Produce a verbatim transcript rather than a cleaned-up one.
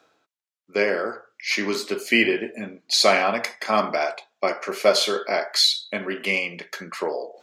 There, she was defeated in psionic combat by Professor X and regained control.